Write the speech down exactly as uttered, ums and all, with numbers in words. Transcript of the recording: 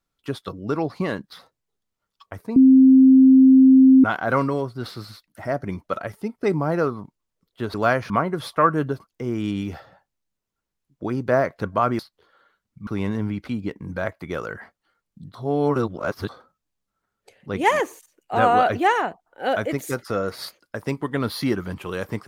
just a little hint. I think, I don't know if this is happening, but I think they might have just, Lash might have started a way back to Bobby and M V P getting back together. Total, that's a, like, yes, that, uh, I, yeah. Uh, I think that's a, I think we're going to see it eventually. I think